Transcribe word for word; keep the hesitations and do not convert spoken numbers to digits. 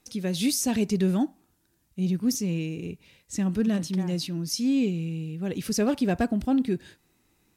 qui va juste s'arrêter devant. Et du coup, c'est, c'est un peu de l'intimidation aussi. Et voilà. Il faut savoir qu'il ne va pas comprendre que